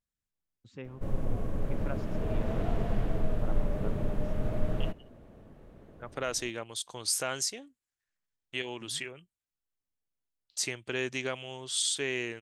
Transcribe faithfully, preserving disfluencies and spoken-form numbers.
Consejo, ¿qué frase sería para motivar más? Una frase, digamos, constancia y Ujú. evolución. Siempre, digamos, eh,